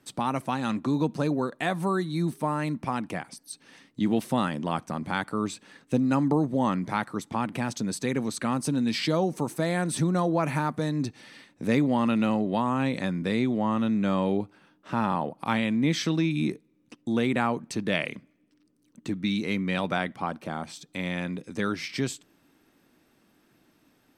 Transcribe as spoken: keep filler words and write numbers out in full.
Spotify, on Google Play, wherever you find podcasts, you will find Locked On Packers, the number one Packers podcast in the state of Wisconsin, and the show for fans who know what happened. They want to know why, and they want to know how. I initially laid out today to be a mailbag podcast, and there's just